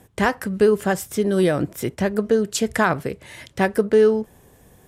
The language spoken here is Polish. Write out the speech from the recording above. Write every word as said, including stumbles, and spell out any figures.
tak był fascynujący, tak był ciekawy, tak był